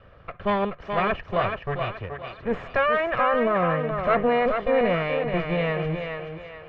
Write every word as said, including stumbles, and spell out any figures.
com slash club for details. The Stein Online Clubland Q and A begins